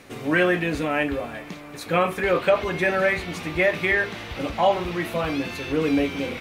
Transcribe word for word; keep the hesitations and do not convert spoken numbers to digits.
really designed right. It's gone through a couple of generations to get here, and all of the refinements are really making it